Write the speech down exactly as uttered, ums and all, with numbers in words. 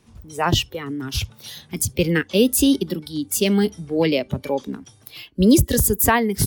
за шпионаж. А теперь на эти и другие темы более подробно. Министр социальных